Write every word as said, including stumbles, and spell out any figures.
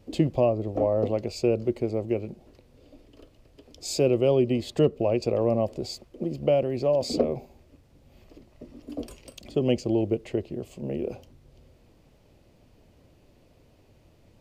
two positive wires, like I said, because I've got a set of L E D strip lights that I run off this these batteries also. So it makes it a little bit trickier for me to